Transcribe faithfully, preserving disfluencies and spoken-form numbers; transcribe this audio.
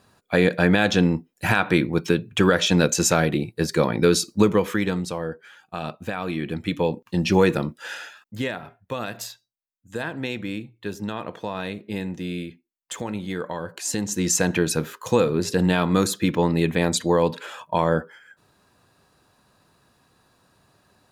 I, I imagine, happy with the direction that society is going. Those liberal freedoms are uh, valued and people enjoy them. Yeah, but that maybe does not apply in the twenty-year arc since these centers have closed, and now most people in the advanced world are